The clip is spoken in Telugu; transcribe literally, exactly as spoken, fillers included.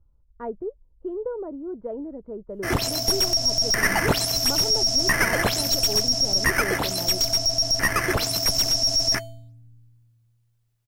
అయితే హిందూ మరియు జైన రచయితలు పృథ్వీరాజ్ హత్య మహమ్మద్ని ఓడించారని పేర్కొన్నారు.